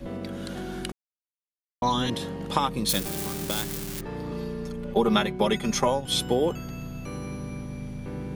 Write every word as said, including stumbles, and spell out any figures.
Aligned parking sensors front and back. Automatic body control, sport.